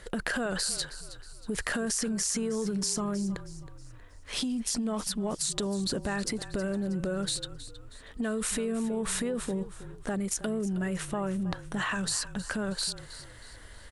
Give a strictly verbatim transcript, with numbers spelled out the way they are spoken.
Accursed, with cursing sealed and signed, heeds not what storms about it burn and burst, no fear more fearful than its own may find the house accursed.